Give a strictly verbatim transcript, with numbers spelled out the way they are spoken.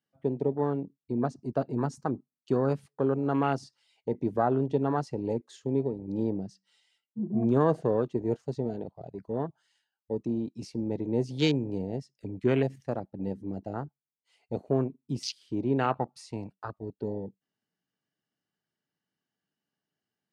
κάποιον τρόπο ήμασταν πιο εύκολο να μας επιβάλλουν και να μας ελέγξουν οι γονείς μας. Mm-hmm. Νιώθω, και διόρθωση με αν έχω άδικο, ότι οι σημερινές γενιές, είναι πιο ελεύθερα πνεύματα, έχουν ισχυρή άποψη από το